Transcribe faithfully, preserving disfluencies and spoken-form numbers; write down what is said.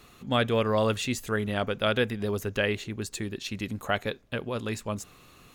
My daughter Olive, she's three now, but I don't think there was a day she was two that she didn't crack it at at least once.